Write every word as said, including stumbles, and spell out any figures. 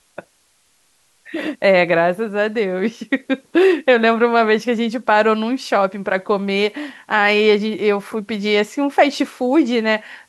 É, graças a Deus. Eu lembro uma vez que a gente parou num shopping para comer, aí a gen- eu fui pedir assim um fast food, né?